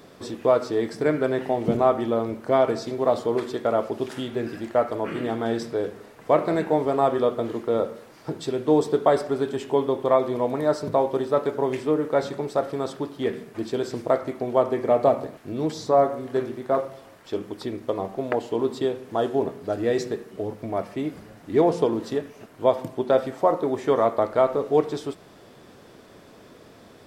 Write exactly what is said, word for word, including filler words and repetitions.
O situație extrem de neconvenabilă în care singura soluție care a putut fi identificată, în opinia mea, este foarte neconvenabilă, pentru că cele două sute paisprezece școli doctorale din România sunt autorizate provizoriu ca și cum s-ar fi născut ieri. Deci ele sunt practic cumva degradate. Nu s-a identificat, cel puțin până acum, o soluție mai bună. Dar ea este, oricum ar fi, e o soluție, va putea fi foarte ușor atacată orice susținere.